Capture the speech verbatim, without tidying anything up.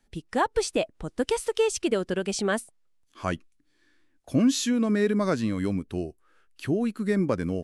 ピックアップしてポッドキャスト形式でお届けします。はい。今週のメールマガジンを読むと、教育現場での